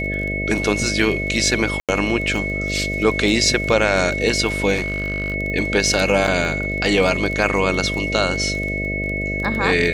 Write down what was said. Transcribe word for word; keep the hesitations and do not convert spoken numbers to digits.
Entonces yo quise mejorar mucho. Lo que hice para eso fue empezar a, a llevarme carro a las juntadas. Ajá. Eh,